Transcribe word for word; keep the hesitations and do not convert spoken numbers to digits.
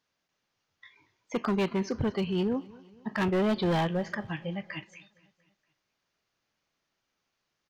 Se convierte en su protegido a cambio de ayudarlo a escapar de la cárcel.